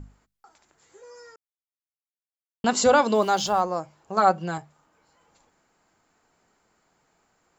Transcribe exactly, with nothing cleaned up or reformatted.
она все равно нажала ладно